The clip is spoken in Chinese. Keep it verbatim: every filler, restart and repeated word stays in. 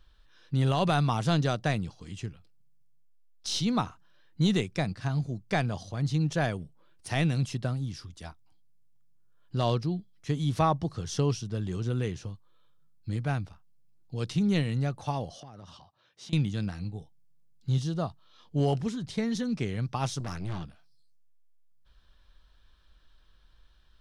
你老板马上就要带你回去了，起码你得干看护，干到还清债务，才能去当艺术家。老朱却一发不可收拾地流着泪说，没办法，我听见人家夸我画得好，心里就难过。你知道，我不是天生给人把屎把尿的。